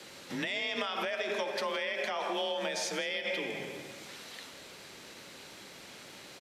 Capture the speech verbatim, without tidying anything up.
Nema velikog čoveka u ovome svetu